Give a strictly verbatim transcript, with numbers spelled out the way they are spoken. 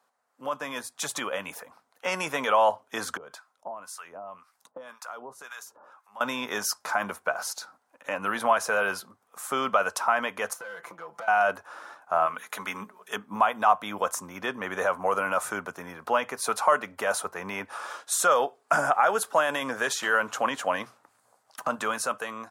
one thing is just do anything. Anything at all is good, honestly. Um, and I will say this, money is kind of best. And the reason why I say that is food, by the time it gets there, it can go bad. Um, it can be, it might not be what's needed. Maybe they have more than enough food, but they needed blankets. So it's hard to guess what they need. So I was planning this year in twenty twenty on doing something